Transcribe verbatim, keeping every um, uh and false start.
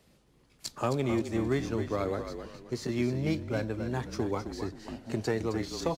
I'm going to use the original Bry wax. It's a unique blend of natural waxes. It contains lovely soft